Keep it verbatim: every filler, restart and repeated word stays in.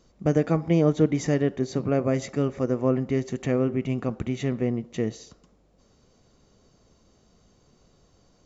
But the company also decided to supply bicycles for the volunteers to travel between competition venues.